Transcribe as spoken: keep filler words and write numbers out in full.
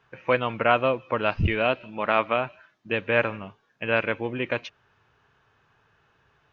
Fue nombrado por la ciudad morava de Brno, en la República Checa.